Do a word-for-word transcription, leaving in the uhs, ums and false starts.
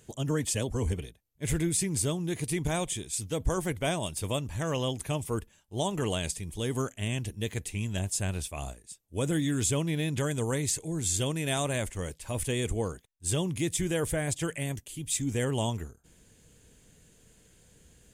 Underage sale prohibited. Introducing Zone nicotine pouches, the perfect balance of unparalleled comfort, longer-lasting flavor, and nicotine that satisfies. Whether you're zoning in during the race or zoning out after a tough day at work, Zone gets you there faster and keeps you there longer.